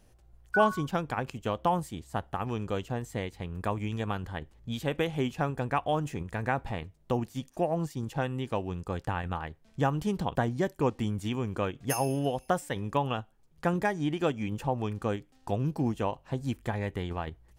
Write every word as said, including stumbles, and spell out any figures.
光線槍解決咗當時實彈玩具槍射程唔夠遠嘅問題，而且比氣槍更加安全、更加平，導致光線槍呢個玩具大賣。任天堂第一個電子玩具又獲得成功啦，更加以呢個原創玩具鞏固咗喺業界嘅地位。